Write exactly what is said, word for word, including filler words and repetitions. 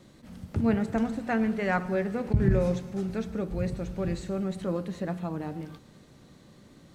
Bueno, estamos totalmente de acuerdo con los puntos propuestos, por eso nuestro voto será favorable.